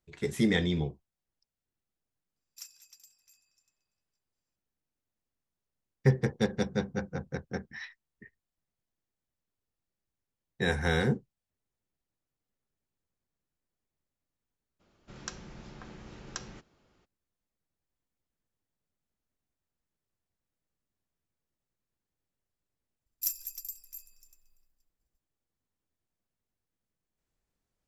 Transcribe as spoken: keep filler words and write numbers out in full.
Es que sí me animo. Ajá.